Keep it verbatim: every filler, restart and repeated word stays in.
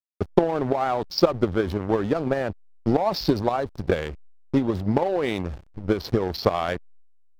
the Thornwild subdivision, where a young man lost his life today. He was mowing this hillside,